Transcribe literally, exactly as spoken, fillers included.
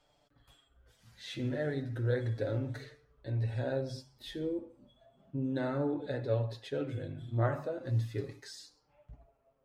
She married Greg Dunk and has two now adult children, Martha and Felix.